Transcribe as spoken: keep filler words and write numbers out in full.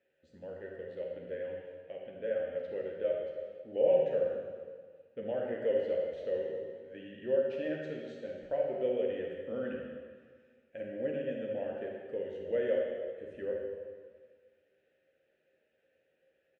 The market goes up and down, up and down. That's what it does. Long term, the market goes up. So the your chances and probability of earning and winning in the market goes way up if you're